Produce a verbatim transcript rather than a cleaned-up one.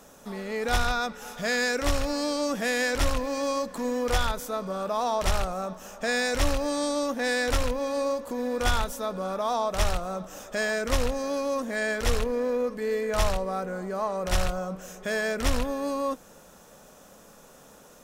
میرم هرو هرو کورا صبرارم هرو هرو کورا صبرارم هرو هرو بیاور یارم هرو